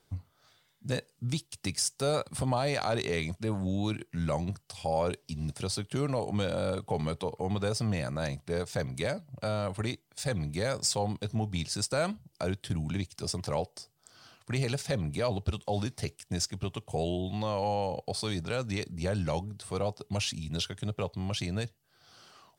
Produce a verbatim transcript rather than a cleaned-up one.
Det viktigste for meg er egentlig hvor langt har infrastrukturen kommet, og med det så mener jeg egentlig fem G, fordi fem G som et mobilsystem er utrolig viktig og sentralt. Fordi hele fem G, alle, alle de tekniske protokollene og, og så videre, de, de er lagd for at maskiner skal kunne prate med maskiner.